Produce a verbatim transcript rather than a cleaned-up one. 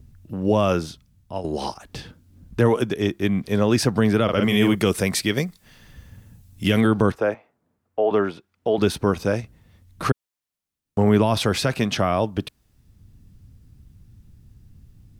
was a lot. There, and, and Elisa brings it up. I mean, it would go Thanksgiving, younger birthday, older's oldest birthday. When we lost our second child,